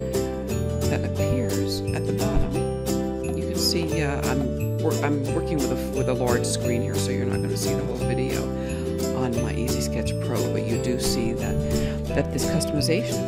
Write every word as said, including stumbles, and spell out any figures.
that appears at the bottom. You can see uh, I'm, wor I'm working with a, with a large screen here, so you're not going to see the whole video on my EasySketch Pro, but you do see that, that this customization